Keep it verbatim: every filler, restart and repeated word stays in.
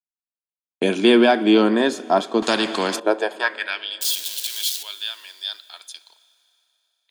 Erliebeak dioenez, askotariko estrategiak erabili zituzten eskualdea mendean hartzeko.